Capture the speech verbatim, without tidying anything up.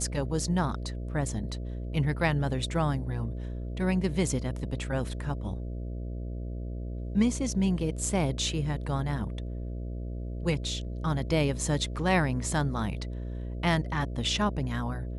Francesca was not present in her grandmother's drawing room during the visit of the betrothed couple. Missus Mingott said she had gone out, which, on a day of such glaring sunlight and at the shopping hour,